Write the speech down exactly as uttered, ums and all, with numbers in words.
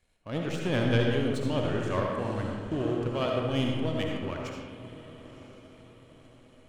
I understand that you and some others are forming a pool to buy the Wayne Fleming collection.